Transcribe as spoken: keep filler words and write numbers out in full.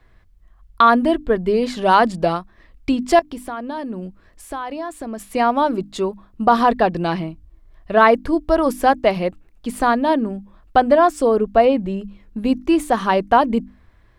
ਆਂਧਰਾ ਪ੍ਰਦੇਸ਼ ਰਾਜ ਦਾ ਟੀਚਾ ਕਿਸਾਨਾਂ ਨੂੰ ਸਾਰੀਆਂ ਸਮੱਸਿਆਵਾਂ ਵਿੱਚੋਂ ਬਾਹਰ ਕੱਢਣਾ ਹੈ। ਰਾਏਥੂ ਭਰੋਸਾ ਤਹਿਤ ਕਿਸਾਨਾਂ ਨੂੰ ਪੰਦਰਾਂ ਸੌ ਰੁਪਏ, ਦੀ ਵਿੱਤੀ ਸਹਾਇਤਾ ਦਿੱਤੀ